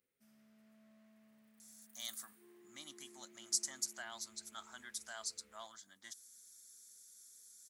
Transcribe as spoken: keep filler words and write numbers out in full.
And for many people, it means tens of thousands, if not hundreds of thousands of dollars in addition